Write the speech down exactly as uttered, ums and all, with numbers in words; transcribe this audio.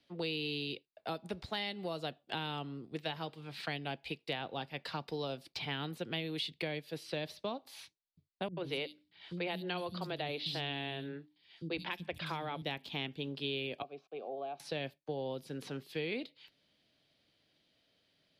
we uh, the plan was, I um, with the help of a friend, I picked out like a couple of towns that maybe we should go for surf spots. That was it. We had no accommodation. We packed the car up with our camping gear, obviously all our surfboards and some food.